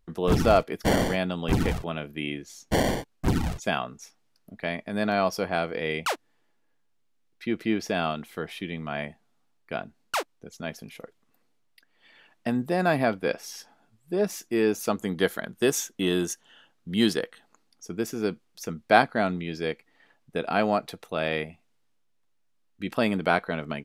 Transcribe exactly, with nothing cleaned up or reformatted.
it blows up, it's going to randomly pick one of these sounds. Okay, and then I also have a pew pew sound for shooting my gun. That's nice and short. And then I have this. This is something different. This is music. So this is a some background music that I want to play, be playing in the background of my